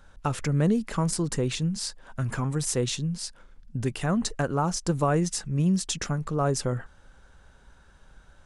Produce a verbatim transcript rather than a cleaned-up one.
After many consultations and conversations, the Count at last devised means to tranquilize her.